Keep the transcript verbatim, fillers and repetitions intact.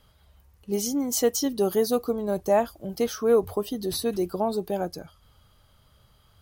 Les initiatives de réseaux communautaires ont échoué au profit de ceux des grands opérateurs.